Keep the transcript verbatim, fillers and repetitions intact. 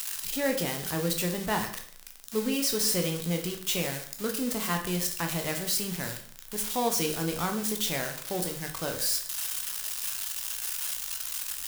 Here again I was driven back. Louise was sitting in a deep chair, looking the happiest I had ever seen her, with Halsey on the arm of the chair, holding her close.